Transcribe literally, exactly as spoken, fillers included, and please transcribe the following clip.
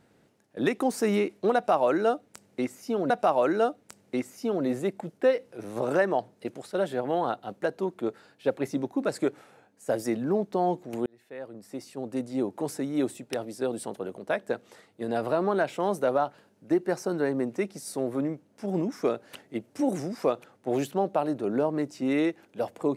Les conseillers ont la parole, et si on a la parole, et si on les écoutait vraiment. Et pour cela, j'ai vraiment un, un plateau que j'apprécie beaucoup parce que ça faisait longtemps que vous voulez faire une session dédiée aux conseillers et aux superviseurs du centre de contact. Et on a vraiment la chance d'avoir des personnes de la M N T qui sont venues pour nous et pour vous, pour justement parler de leur métier, de leurs préoccupations.